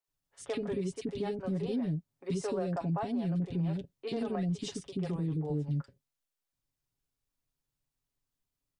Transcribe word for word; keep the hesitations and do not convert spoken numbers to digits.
С кем провести приятное время, веселая компания, например, или романтический герой-любовник.